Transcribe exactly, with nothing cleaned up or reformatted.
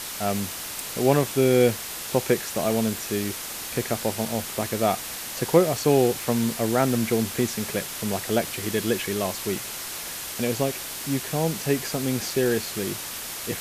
Um, but one of the topics that I wanted to pick up off, off the back of that, it's a quote I saw from a random Jordan Peterson clip from like a lecture he did literally last week. And it was like, you can't take something seriously if